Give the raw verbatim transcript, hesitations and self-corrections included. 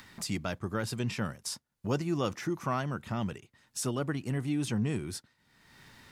To you by Progressive Insurance. Whether you love true crime or comedy, celebrity interviews or news,